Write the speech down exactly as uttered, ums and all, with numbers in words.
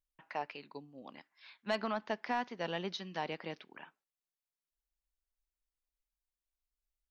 che il gommone vengono attaccati dalla leggendaria creatura.